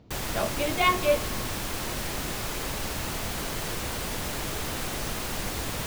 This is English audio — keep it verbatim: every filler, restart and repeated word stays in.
Don't forget a jacket.